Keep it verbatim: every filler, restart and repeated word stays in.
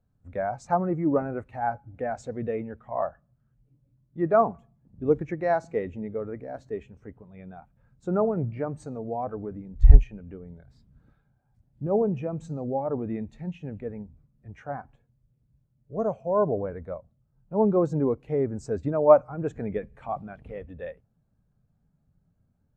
gas. How many of you run out of gas every day in your car? You don't. You look at your gas gauge and you go to the gas station frequently enough. So no one jumps in the water with the intention of doing this. No one jumps in the water with the intention of getting entrapped. What a horrible way to go. No one goes into a cave and says, you know what, I'm just going to get caught in that cave today.